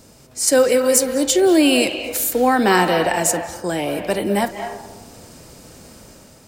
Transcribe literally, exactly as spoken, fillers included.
So it was originally formatted as a play, but it never...